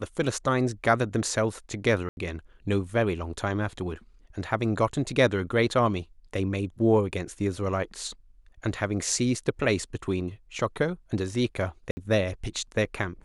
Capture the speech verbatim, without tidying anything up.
the Philistines gathered themselves together again no very long time afterward, and having gotten together a great army, they made war against the Israelites. And having seized the place between Shochoh and Azekah, they there pitched their camp.